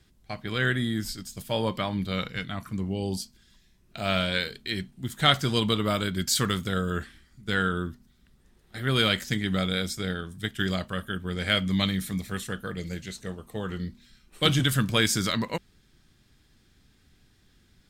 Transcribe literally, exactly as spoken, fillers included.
popularities. It's the follow-up album to And Out Come the Wolves. Uh, it we've talked a little bit about it. It's sort of their their. I really like thinking about it as their victory lap record, where they had the money from the first record and they just go record in a bunch of different places. I'm